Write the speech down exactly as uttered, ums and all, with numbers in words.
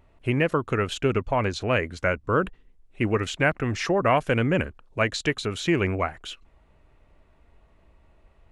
He never could have stood upon his legs, that bird. He would have snapped 'em short off in a minute, like sticks of sealing wax.